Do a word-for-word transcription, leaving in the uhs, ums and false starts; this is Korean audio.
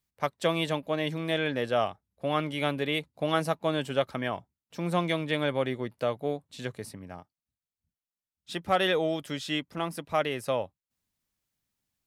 박정희 정권에 흉내를 내자 공안기관들이 공안사건을 조작하며 충성 경쟁을 벌이고 있다고 지적했습니다. 십팔 일 오후 두 시 프랑스 파리에서